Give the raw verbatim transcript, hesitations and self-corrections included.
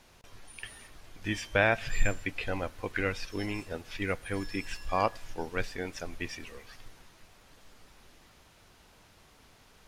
These baths have become a popular swimming and therapeutic spot for residents and visitors.